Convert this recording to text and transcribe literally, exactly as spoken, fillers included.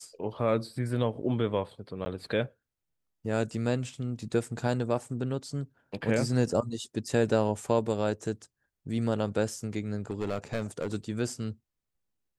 Oha, also die sind auch unbewaffnet und alles, gell? Ja, die Menschen, die dürfen keine Waffen benutzen und die Okay. sind jetzt auch nicht speziell darauf vorbereitet, wie man am besten gegen einen Gorilla kämpft. Also die wissen,